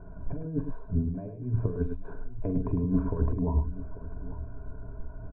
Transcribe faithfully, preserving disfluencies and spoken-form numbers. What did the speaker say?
May first, eighteen forty-one.